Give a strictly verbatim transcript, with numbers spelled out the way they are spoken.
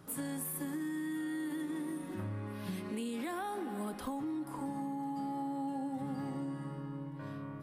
自私，你让我痛苦。